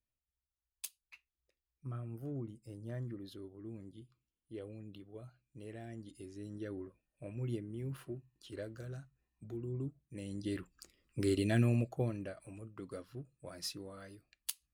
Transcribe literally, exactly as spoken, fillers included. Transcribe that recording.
Manvuuli ennyanjuluze obulungi yawundibwa ne langi ez'enjawulo omuli emmyufu, kiragala, bbululu n'enjeru ng'erina n'omukonda omuddugavu wansi waayo.